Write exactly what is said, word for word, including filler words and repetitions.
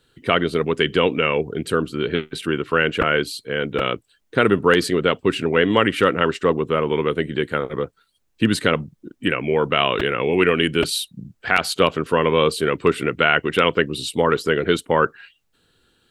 cognizant of what they don't know in terms of the history of the franchise and uh, kind of embracing without pushing away. Marty Schottenheimer struggled with that a little bit. I think he did kind of a, he was kind of, you know, more about, you know, well, we don't need this past stuff in front of us, you know, pushing it back, which I don't think was the smartest thing on his part.